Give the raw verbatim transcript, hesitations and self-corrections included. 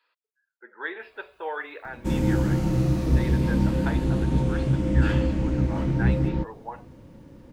The greatest authority on meteorites stated that the height of its first appearance was about ninety or one